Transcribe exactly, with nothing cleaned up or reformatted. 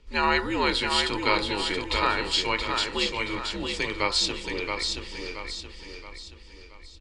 Now I realize we've still got a little bit of time, so I can explain to you the cool thing about simply living.